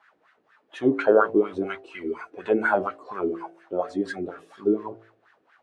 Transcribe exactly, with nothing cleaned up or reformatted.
Two cowboys and a cue. They didn't have a clue. I was using their flu.